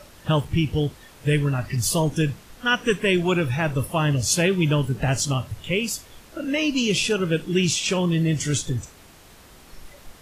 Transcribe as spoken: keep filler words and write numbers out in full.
health people. They were not consulted. Not that they would have had the final say. We know that that's not the case. But maybe you should have at least shown an interest in